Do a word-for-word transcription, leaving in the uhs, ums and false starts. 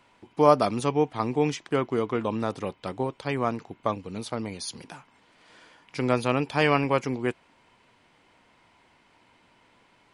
북부와 남서부 방공식별구역을 넘나들었다고 타이완 국방부는 설명했습니다. 중간선은 타이완과 중국의